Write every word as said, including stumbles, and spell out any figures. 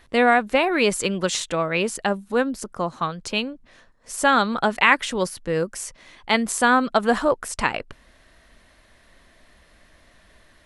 There are various English stories of whimsical haunting, some of actual spooks, and some of the hoax type.